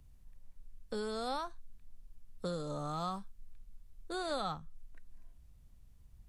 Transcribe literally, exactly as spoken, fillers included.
鹅，鹅，鹅。